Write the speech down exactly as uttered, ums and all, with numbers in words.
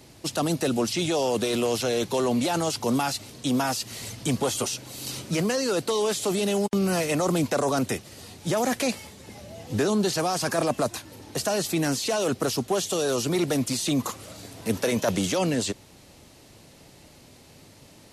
Justamente el bolsillo de los eh, colombianos con más y más impuestos. Y en medio de todo esto viene un eh, enorme interrogante. ¿Y ahora qué? ¿De dónde se va a sacar la plata? Está desfinanciado el presupuesto de dos mil veinticinco en treinta billones.